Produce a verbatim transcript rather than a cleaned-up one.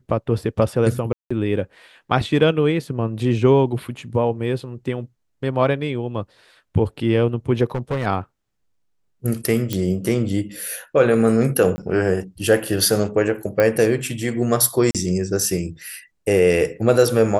pra torcer pra seleção brasileira. Mas tirando isso, mano, de jogo, futebol mesmo, não tenho memória nenhuma, porque eu não pude acompanhar. Entendi, entendi. Olha, mano, então, é, já que você não pode acompanhar, então eu te digo umas coisinhas, assim. É, uma das memórias